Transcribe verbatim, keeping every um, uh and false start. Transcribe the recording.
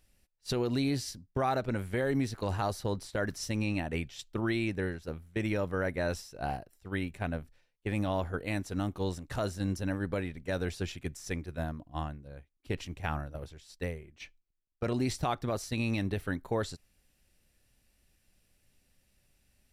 So Elise, brought up in a very musical household, started singing at age three. There's a video of her, I guess, at three, kind of getting all her aunts and uncles and cousins and everybody together so she could sing to them on the kitchen counter. That was her stage. But Elise talked about singing in different courses.